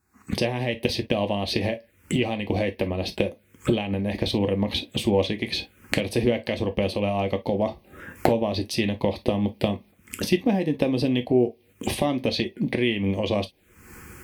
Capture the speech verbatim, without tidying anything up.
sehän heittäisi sitten avanssi he, ihan niin kuin heittämällä sitten lännen ehkä suurimmaksi suosikiksi. Kerrot se hyökkäys rupeaisi olemaan aika kova, kova sitten siinä kohtaa, mutta sitten mä heitin tämmöisen niin kuin Fantasy Dreaming -osasta.